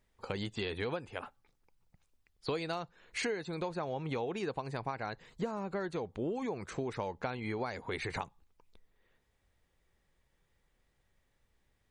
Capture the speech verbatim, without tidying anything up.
可以解决问题了。所以呢，事情都向我们有利的方向发展，压根儿就不用出手干预外汇市场。